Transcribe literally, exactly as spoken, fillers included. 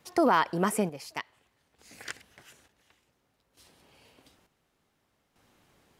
人はいませんでした。